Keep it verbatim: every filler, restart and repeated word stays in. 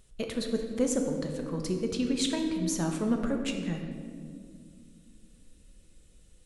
It was with visible difficulty that he restrained himself from approaching her.